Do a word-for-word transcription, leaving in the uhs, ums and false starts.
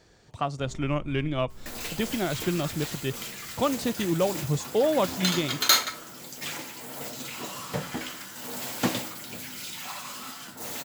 presser deres lønner, lønninger op. Og det er jo fint, at spillerne også med på det. Grunden til, at det er ulovligt hos Overwatch-ligaen,